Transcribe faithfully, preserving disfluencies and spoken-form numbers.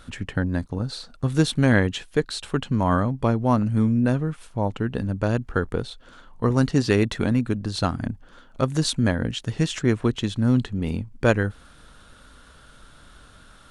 returned Nicholas, of this marriage fixed for tomorrow by one who never faltered in a bad purpose, or lent his aid to any good design, of this marriage, the history of which is known to me better